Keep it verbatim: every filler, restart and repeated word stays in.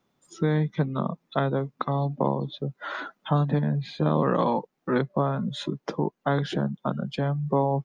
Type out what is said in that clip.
Second, at gunboat contains several references to action and jumbo